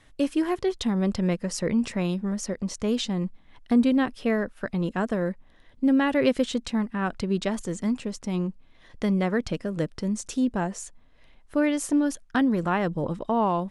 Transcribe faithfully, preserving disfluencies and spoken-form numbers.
If you have determined to make a certain train from a certain station and do not care for any other, no matter if it should turn out to be just as interesting, then never take a Lipton's tea bus, for it is the most unreliable of all.